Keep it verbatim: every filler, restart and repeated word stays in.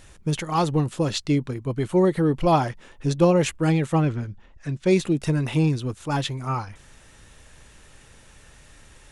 Mister Osborne flushed deeply, but before he could reply, his daughter sprang in front of him and faced Lieutenant Haynes with flashing eye.